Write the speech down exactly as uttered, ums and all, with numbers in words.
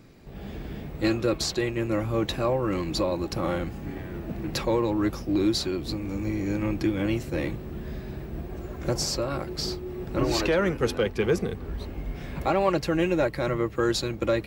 end up staying in their hotel rooms all the time. Total reclusives, and then they, they don't do anything. That sucks. I don't it's a scaring perspective, isn't it? I don't want to turn into that kind of a person, but I